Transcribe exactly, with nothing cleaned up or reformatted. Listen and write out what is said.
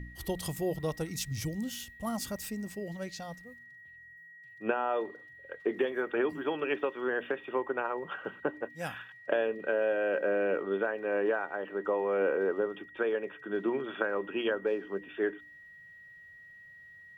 Tot gevolg dat er iets bijzonders plaats gaat vinden volgende week zaterdag? Nou, ik denk dat het heel bijzonder is dat we weer een festival kunnen houden. Ja. En uh, uh, we zijn uh, ja, eigenlijk al... Uh, we hebben natuurlijk twee jaar niks kunnen doen. Dus we zijn al drie jaar bezig met die veertig